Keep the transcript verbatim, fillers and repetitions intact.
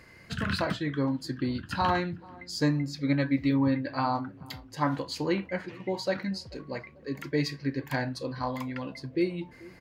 This one's actually going to be time, since we're going to be doing um, time.sleep every couple of seconds. Like, it basically depends on how long you want it to be.